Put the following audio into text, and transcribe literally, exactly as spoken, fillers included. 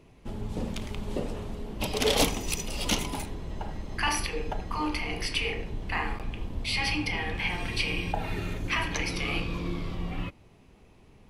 Custom Cortex chip found. Shutting down helper chain. Have a nice day.